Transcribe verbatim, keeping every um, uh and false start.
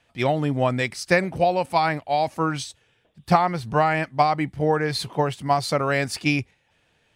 the only one. They extend qualifying offers to Thomas Bryant, Bobby Portis, of course, Tomas Satoransky.